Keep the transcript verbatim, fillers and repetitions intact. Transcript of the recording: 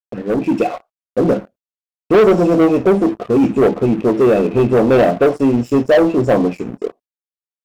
人去讲等等，所有的这些东西都是可以做，可以做这样，也可以做那样，都是一些招数上的选择。